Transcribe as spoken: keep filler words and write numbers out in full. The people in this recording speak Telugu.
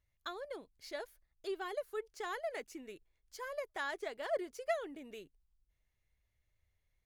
అవును, షెఫ్, ఇవాళ ఫుడ్ చాలా నచ్చింది. చాలా తాజాగా, రుచిగా ఉండింది.